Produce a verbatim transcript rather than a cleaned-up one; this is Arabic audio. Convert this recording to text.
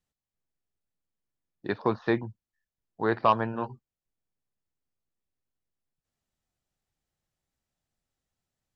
يدخل سجن ويطلع منه.